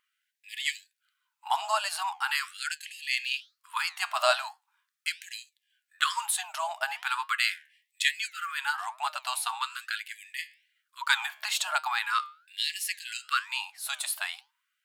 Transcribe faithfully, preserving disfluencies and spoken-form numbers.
మరియు మంగోలిజం అనే వాడుకలో లేని వైద్య పదాలు ఇప్పుడు డౌన్ సిండ్రోమ్ అని పిలువబడే జన్యుపరమైన రుగ్మతతో సంబంధం కలిగి ఉండే ఒక నిర్దిష్ట రకమైన మానసిక లోపాన్ని సూచిస్తాయి.